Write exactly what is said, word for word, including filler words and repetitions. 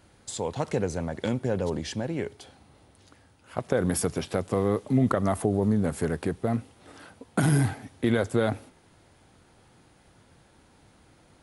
Szólt, hadd kérdezzem meg, ön például ismeri őt? Hát természetes, tehát a munkámnál fogva mindenféleképpen, illetve